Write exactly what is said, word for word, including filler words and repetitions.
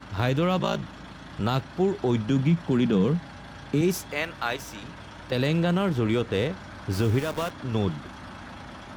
হায়দৰাবাদ নাগপুৰ ঔদ্যোগিক corridor H N I C তেলেংগানাৰ জৰিয়তে জহিৰাবাদ নোড